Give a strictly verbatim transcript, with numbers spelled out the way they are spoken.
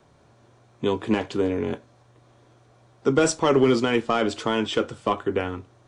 you'll connect to the internet. The best part of Windows ninety-five is trying to shut the fucker down.